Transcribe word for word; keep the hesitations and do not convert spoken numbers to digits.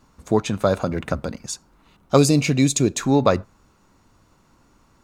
Fortune five hundred companies. I was introduced to a tool by